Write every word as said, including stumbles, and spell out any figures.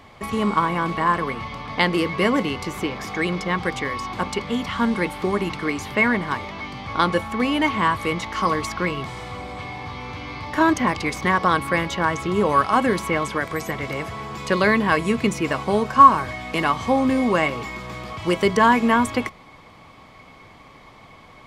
lithium-ion battery and the ability to see extreme temperatures up to eight hundred forty degrees Fahrenheit on the three and a half inch color screen. Contact your Snap-on franchisee or other sales representative to learn how you can see the whole car in a whole new way with the diagnostic